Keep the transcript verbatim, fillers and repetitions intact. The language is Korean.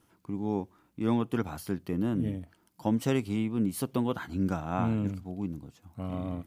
그리고 이런 것들을 봤을 때는 예. 검찰의 개입은 있었던 것 아닌가 음. 이렇게 보고 있는 거죠. 아,